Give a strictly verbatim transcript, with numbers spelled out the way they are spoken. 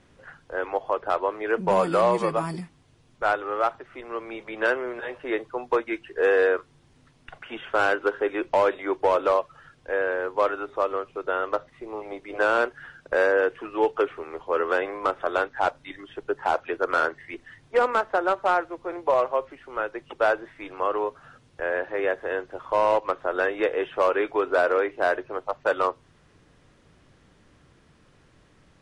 مخاطبا میره بالا, بالا میره و وقتی بله و وقتی فیلم رو میبینن میبینن که یعنی با یک پیش‌فرض خیلی عالی و بالا وارد سالن شدن، وقتی فیلم رو میبینن تو ذوقشون میخوره و این مثلا تبدیل میشه به تبلیغ منفی. یا مثلا فرض کنیم بارها پیش اومده که بعضی فیلم ها رو هیئت انتخاب مثلا یه اشاره گذرایی کرده که مثلا فلان